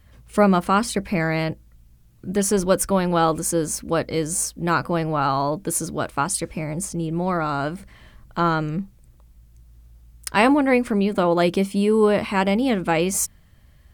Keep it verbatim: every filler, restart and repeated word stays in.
from a foster parent, this is what's going well, this is what is not going well, this is what foster parents need more of. Um, I am wondering from you, though, like if you had any advice